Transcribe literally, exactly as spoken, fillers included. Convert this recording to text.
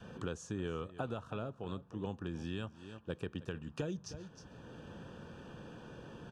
Placé à Dakhla pour notre plus grand plaisir, la capitale du kite.